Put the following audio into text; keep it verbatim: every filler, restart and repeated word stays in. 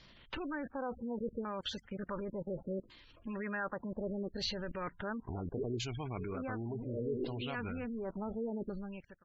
Trudno jest teraz mówić o wszystkich wypowiedziach, jeśli mówimy o takim trudnym okresie wyborczym. Ale to pani szefowa była, ja, pani mówi o tą żabę. Ja wiem jedno, że ja na pewno nie chcę